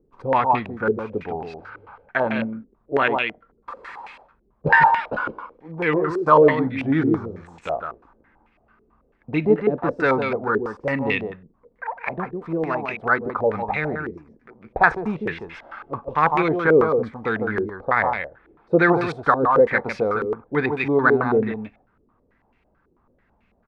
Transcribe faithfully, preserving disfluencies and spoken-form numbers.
talking vegetables, and like they were selling Jesus and stuff. They did episodes that were extended. I don't feel like it's right to call them parodies, pastiches of popular shows from thirty years prior. So there was a Star Trek episode where they flew around in